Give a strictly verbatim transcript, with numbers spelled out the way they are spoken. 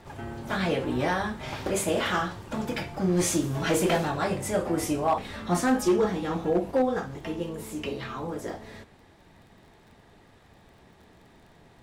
diary 啊，你寫下多啲嘅故事，唔係世界漫畫形式嘅故事喎。學生只會係有好高能力嘅應試技巧嘅啫。